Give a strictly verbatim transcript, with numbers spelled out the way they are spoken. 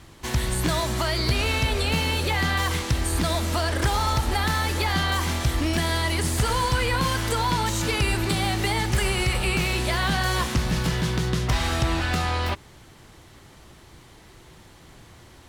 Снова линия, снова ровная, нарисую точки в небе ты и я.